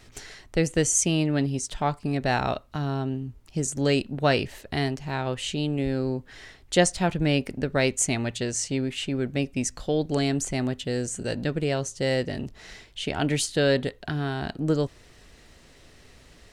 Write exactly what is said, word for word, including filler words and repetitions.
There's this scene when he's talking about um, his late wife and how she knew just how to make the right sandwiches. She, she would make these cold lamb sandwiches that nobody else did, and she understood uh, little